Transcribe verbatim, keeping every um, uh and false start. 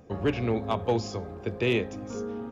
original Abosom, the deities.